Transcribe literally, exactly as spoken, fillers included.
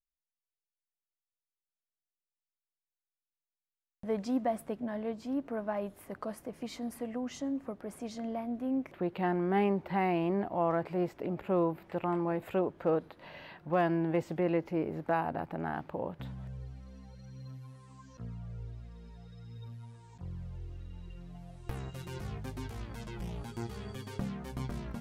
The G B A S technology provides a cost-efficient solution for precision landing. We can maintain or at least improve the runway throughput when visibility is bad at an airport.